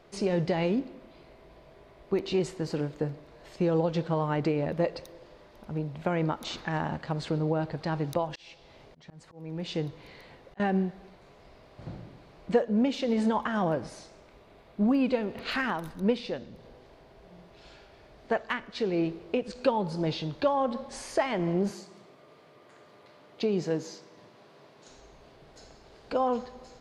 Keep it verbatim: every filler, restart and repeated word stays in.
Missio Dei, which is the sort of the theological idea that, I mean, very much uh, comes from the work of David Bosch in Transforming Mission, um, that mission is not ours. We don't have mission. That actually it's God's mission. God sends Jesus. God